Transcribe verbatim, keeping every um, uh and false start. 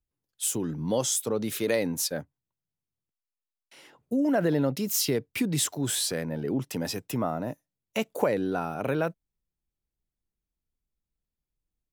sul mostro di Firenze. Una delle notizie più discusse nelle ultime settimane è quella relativa